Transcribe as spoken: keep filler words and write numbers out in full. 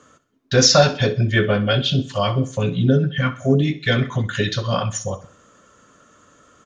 Deshalb hätten wir bei manchen Fragen von Ihnen, Herr Prodi, gern konkretere Antworten.